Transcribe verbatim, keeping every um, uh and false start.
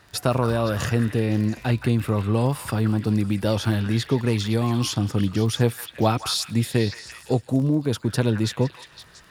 Está rodeado de gente en I Came From Love, hay un montón de invitados en el disco, Grace Jones, Anthony Joseph, Quabs. Dice Okumu que escuchar el disco